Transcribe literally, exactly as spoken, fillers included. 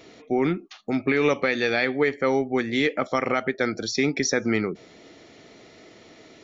punt, ompliu la paella d'aigua i feu-ho bullir a foc ràpid entre cinc i set minuts.